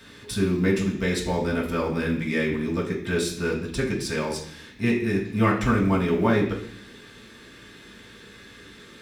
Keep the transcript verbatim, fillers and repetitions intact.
to Major League Baseball, the N F L, the N B A, when you look at just the, the ticket sales, it, it, you aren't turning money away, but